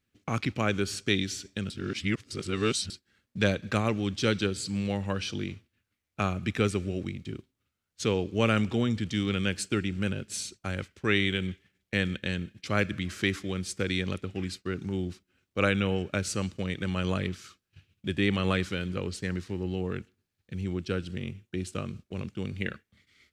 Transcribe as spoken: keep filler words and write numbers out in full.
occupy this space in a service that God will judge us more harshly uh, because of what we do. So what I'm going to do in the next thirty minutes, I have prayed and and and tried to be faithful and steady and let the Holy Spirit move. But I know at some point in my life, the day my life ends, I will stand before the Lord and he will judge me based on what I'm doing here.